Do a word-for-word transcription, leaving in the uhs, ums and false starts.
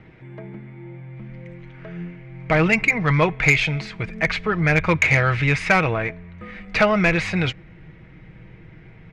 By linking remote patients with expert medical care via satellite, telemedicine is